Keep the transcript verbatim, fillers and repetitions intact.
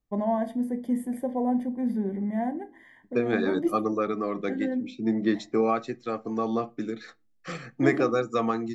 Bana o ağaç mesela kesilse falan çok üzülürüm yani. Ee, Değil mi? Böyle Evet, bir, anıların orada, evet. geçmişinin geçtiği o ağaç etrafında Allah bilir ne kadar zaman